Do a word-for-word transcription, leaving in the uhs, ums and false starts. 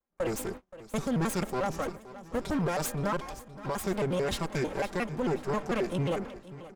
প্রথম ম্যাচের ফলাফল প্রথম ব্যাটস নর্থ ম্যাসেডোনিয়ার সাথে এক এক গোলে ড্র করে ইংল্যান্ড।